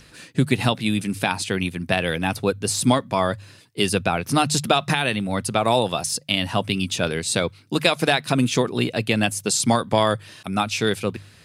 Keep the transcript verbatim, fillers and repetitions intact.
who could help you even faster and even better. And that's what the Smart Bar is about. It's not just about Pat anymore. It's about all of us and helping each other. So look out for that coming shortly. Again, that's the Smart Bar. I'm not sure if it'll be